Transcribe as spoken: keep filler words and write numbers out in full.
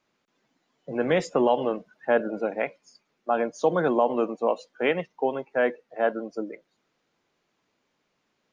In de meeste landen rijden ze rechts, maar in sommige landen zoals het Verenigd Koninkrijk rijden ze links.